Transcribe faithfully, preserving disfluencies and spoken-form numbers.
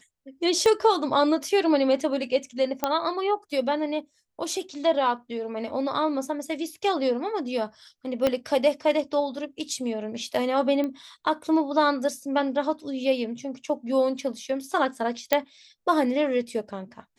Ya şok oldum, anlatıyorum hani metabolik etkilerini falan ama yok diyor, ben hani o şekilde rahatlıyorum, hani onu almasam mesela viski alıyorum ama diyor hani böyle kadeh kadeh doldurup içmiyorum, işte hani o benim aklımı bulandırsın, ben rahat uyuyayım çünkü çok yoğun çalışıyorum, salak salak işte bahaneler üretiyor kanka.